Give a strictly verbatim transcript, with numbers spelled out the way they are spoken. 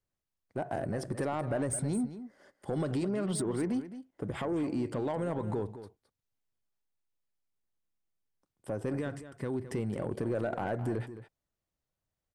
لا، ناس بتلعب بقالها سنين، فهم جيمرز اوريدي، فبيحاولوا يطلعوا منها بجات، فترجع تتكود تاني او ترجع لا اعدل.